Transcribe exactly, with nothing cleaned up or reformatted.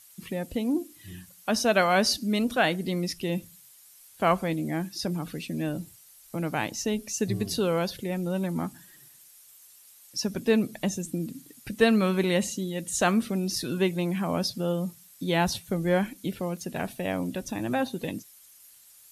flere penge. Mm. Og så er der jo også mindre akademiske fagforeninger, som har fusioneret undervejs, ikke? Så det mm. betyder jo også flere medlemmer. Så på den, altså sådan, på den måde vil jeg sige, at samfundsudviklingen har også været i jeres favør i forhold til, at der er færre unge, der tager en erhvervsuddannelse.